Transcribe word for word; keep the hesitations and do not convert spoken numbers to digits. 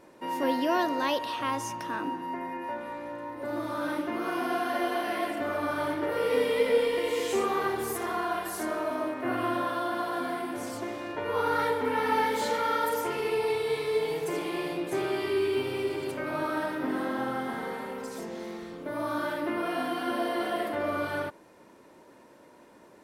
For your light has come. One word, one wish, one star so bright, one precious gift indeed, one light, one word, one